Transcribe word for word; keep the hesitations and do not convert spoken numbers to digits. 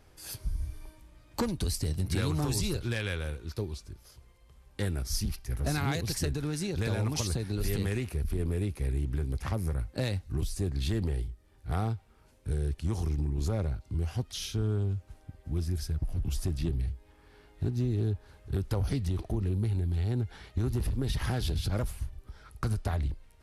كنت استاذ انت اليوم وزير. لا لا لا تو استاذ. انا صفتي رسمي. انا عيطت لك سيد الوزير. لا لا مش سيد الاستاذ. في امريكا في امريكا اللي بلاد متحضره ايه؟ الاستاذ الجامعي ها آه كي يخرج من الوزاره ما يحطش آه وزير سابق، يحط استاذ جامعي. هذه آه التوحيد يقول المهنه مهنه، يودي فماش حاجه شرف قد التعليم.